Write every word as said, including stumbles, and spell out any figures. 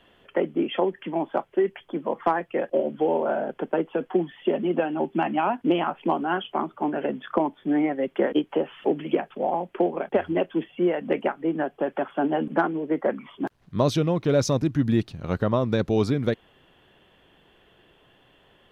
peut-être des choses qui vont sortir puis qui vont faire qu'on va euh, peut-être se positionner d'une autre manière. Mais en ce moment, je pense qu'on aurait dû continuer avec euh, les tests obligatoires pour euh, permettre aussi euh, de garder notre personnel dans nos établissements. Mentionnons que la santé publique recommande d'imposer une vaccination